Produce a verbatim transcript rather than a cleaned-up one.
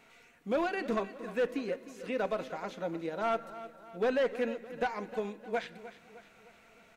مواردهم الذاتية صغيرة برشا، عشرة مليارات، ولكن دعمكم وحده.